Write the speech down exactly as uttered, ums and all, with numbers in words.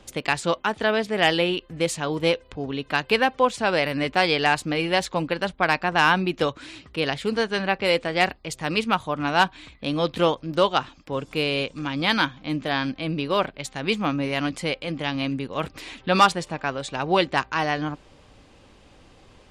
en este caso a través de la Ley de Saúde Pública. Queda por saber en detalle las medidas concretas para cada ámbito que la Xunta tendrá que detallar esta misma jornada en otro DOGA, porque mañana entran en vigor, esta misma medianoche entran en vigor. Lo más destacado es la vuelta a la normalidad